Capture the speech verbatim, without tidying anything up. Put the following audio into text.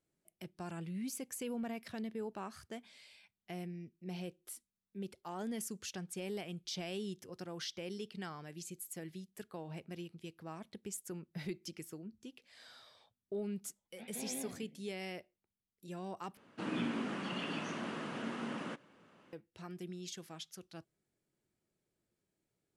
eine Paralyse gewesen, die man beobachten konnte. Ähm, man hat mit allen substanziellen Entscheid oder auch Stellungnahmen, wie es jetzt weitergehen soll, hat man irgendwie gewartet bis zum heutigen Sonntag. Und es ist so ein bisschen die, ja, ab die Pandemie schon fast zur Tradition